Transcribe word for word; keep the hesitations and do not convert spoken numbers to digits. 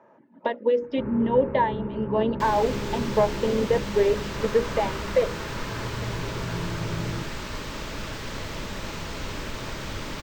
but wasted no time in going out and crossing the bridge to the sand pit.